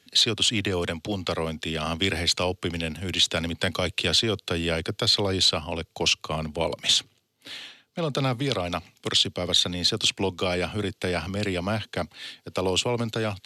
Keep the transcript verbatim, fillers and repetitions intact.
sijoitusideoiden puntarointi ja virheistä oppiminen yhdistää nimittäin kaikkia sijoittajia, eikä tässä lajissa ole koskaan valmis. Meillä on tänään vieraina pörssipäivässä niin sijoitusbloggaaja, yrittäjä Merja Mähkä ja talousvalmentaja